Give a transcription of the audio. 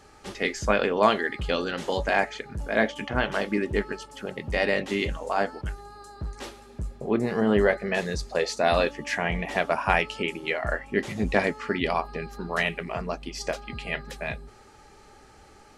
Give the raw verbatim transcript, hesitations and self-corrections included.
takes slightly longer to kill than a bolt action. That extra time might be the difference between a dead Engi and a live one. I wouldn't really recommend this playstyle if you're trying to have a high K D R. You're going to die pretty often from random unlucky stuff you can't prevent.